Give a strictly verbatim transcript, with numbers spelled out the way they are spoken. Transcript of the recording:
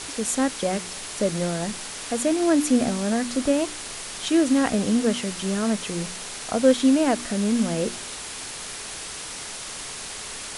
"The subject," said Nora. "Has anyone seen Eleanor today? She was not in English or geometry, although she may have come in late."